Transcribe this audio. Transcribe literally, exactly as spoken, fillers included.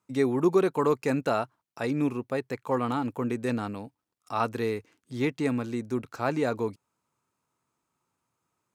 ಗೆ ಉಡುಗೊರೆ ಕೊಡೋಕ್ಕೇಂತ ಐನೂರ್ ರುಪಾಯ್ ತೆಕ್ಕೊಳಣ ಅನ್ಕೊಂಡಿದ್ದೆ ನಾನು, ಆದ್ರೆ ಎ.ಟಿ.ಎಂ.ಅಲ್ಲಿ ದುಡ್ಡ್ ಖಾಲಿ ಆಗೋಗಿದೆ.